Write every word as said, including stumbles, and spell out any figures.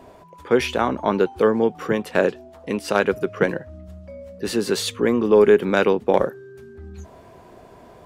Push down on the thermal print head inside of the printer. This is a spring-loaded metal bar.